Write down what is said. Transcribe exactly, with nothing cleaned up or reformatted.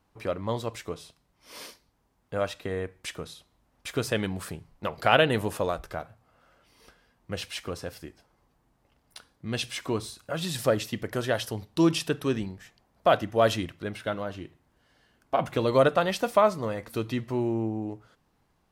pior, mãos ou pescoço? Eu acho que é pescoço. Pescoço é mesmo o fim. Não, cara, nem vou falar de cara. Mas pescoço é fedido. Mas pescoço, às vezes vejo, tipo, aqueles gajos estão todos tatuadinhos. Pá, tipo o Agir, podemos pegar no Agir. Pá, porque ele agora está nesta fase, não é? Que estou tipo...